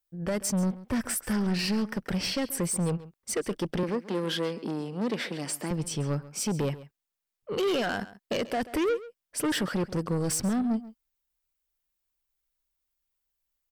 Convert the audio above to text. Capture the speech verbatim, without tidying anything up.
дать, но так стало жалко прощаться с ним. Все-таки привыкли уже, и мы решили оставить его себе. «Мия, это ты?» Слышу хриплый голос мамы.